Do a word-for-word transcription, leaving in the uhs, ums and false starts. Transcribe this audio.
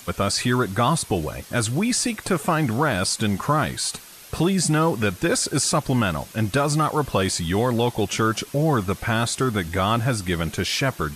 with us here at Gospel Way as we seek to find rest in Christ. Please note that this is supplemental and does not replace your local church or the pastor that God has given to shepherd